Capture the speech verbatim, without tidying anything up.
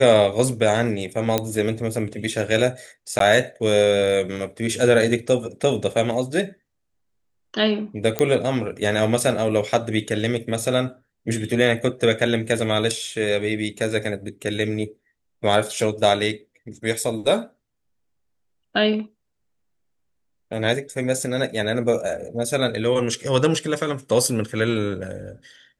غصب عني، فاهم قصدي؟ زي ما انت مثلا بتبقي شغاله ساعات وما بتبقيش قادره ايدك تف- تفضى، فاهم قصدي؟ ايوه. ده كل الامر يعني. او مثلا او لو حد بيكلمك مثلا، مش بتقولي انا كنت بكلم كذا معلش يا بيبي كذا كانت بتكلمني وما عرفتش ارد عليك، مش بيحصل ده؟ ايوه. انا عايزك تفهم بس ان انا يعني انا ببقى مثلا اللي هو المشكله، هو ده مشكله فعلا في التواصل من خلال